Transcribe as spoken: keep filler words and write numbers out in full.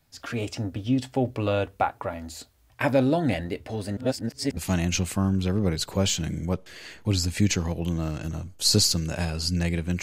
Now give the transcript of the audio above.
It's creating beautiful blurred backgrounds. At the long end, it pulls in the financial firms. Everybody's questioning what what does the future hold in a in a system that has negative interest.